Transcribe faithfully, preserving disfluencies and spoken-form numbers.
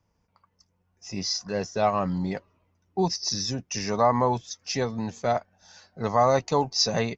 Tis tlata a mmi, ur tettezzu ttejra ma ur teččiḍ nnfeɛ, lbaraka ur tesɛi.